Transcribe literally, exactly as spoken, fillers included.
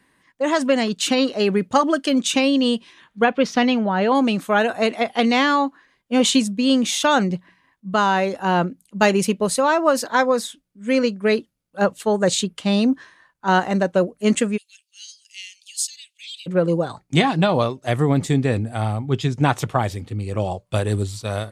There has been a cha- a Republican Cheney representing Wyoming for, and, and now, you know, she's being shunned by um, by these people. So I was I was really grateful that she came uh, and that the interview went well. And you said it rated really well. Yeah, no, well, everyone tuned in, um, which is not surprising to me at all. But it was uh,